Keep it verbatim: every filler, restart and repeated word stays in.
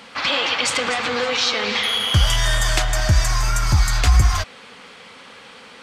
Pig is the revolution.